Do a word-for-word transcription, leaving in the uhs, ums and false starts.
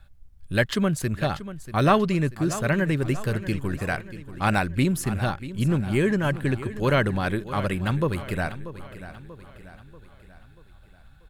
லட்சுமண் சின்ஹா அலாவுதீனுக்கு சரணடைவதை கருத்தில் கொள்கிறார், ஆனால் பீம்சின்ஹா இன்னும் ஏழு நாட்களுக்கு போராடுமாறு அவரை நம்ப வைக்கிறார்.